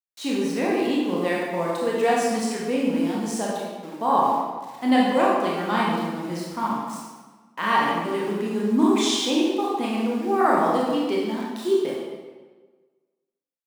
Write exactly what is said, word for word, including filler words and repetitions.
She was very equal, therefore, to address Mister Bingley on the subject of the ball, and abruptly reminded him of his promise, adding that it would be the most shameful thing in the world if he did not keep it.